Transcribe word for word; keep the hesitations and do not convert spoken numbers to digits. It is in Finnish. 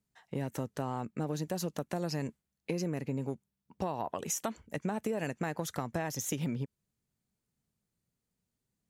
Ja tota, mä voisin tässä ottaa tällaisen esimerkin niin kuin Paavalista. Että mä tiedän, että mä en koskaan pääse siihen, mihin